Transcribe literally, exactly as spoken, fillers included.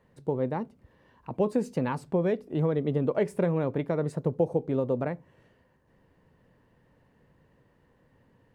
spovedať a po ceste na spoveď, ja hovorím, idem do extrémneho príkladu, aby sa to pochopilo dobre,